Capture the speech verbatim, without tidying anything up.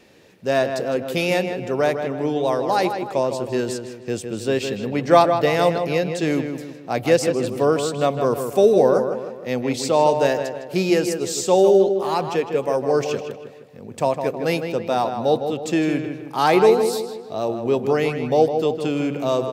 that uh, can direct and rule our life because of his, his position. And we dropped down into, I guess it was verse number four, and we saw that he is the sole object of our worship. And we talked at length about multitude idols uh, will bring multitude of